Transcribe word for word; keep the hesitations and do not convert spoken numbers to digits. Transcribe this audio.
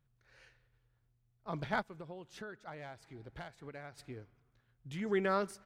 On behalf of the whole church, I ask you, the pastor would ask you, do you renounce